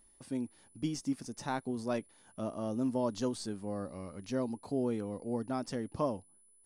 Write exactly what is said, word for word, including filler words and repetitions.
beast defensive tackles like uh, uh, Linval Joseph or, or, or Gerald McCoy or, or Dontari Poe.